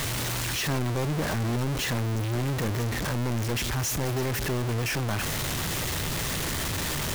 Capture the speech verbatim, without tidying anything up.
چند باری به عمم چند میلیونی داده اما ازش پس نگرفته و بهشون بخت